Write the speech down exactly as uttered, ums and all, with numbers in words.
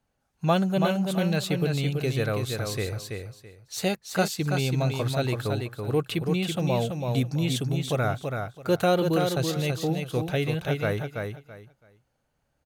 मानगोनां सन्यासिफोरनि गेजेराव सासे, शेख कासिमनि मांखरसालिखौ रथीबनि समाव द्वीपनि सुबुंफोरा गोथार बोर सारस्रिनायखौ जथायनो थाखाय